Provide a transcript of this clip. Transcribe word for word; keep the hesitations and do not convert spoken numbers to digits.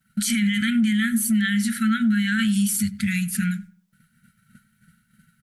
Çevreden gelen sinerji falan bayağı iyi hissettiriyor insana.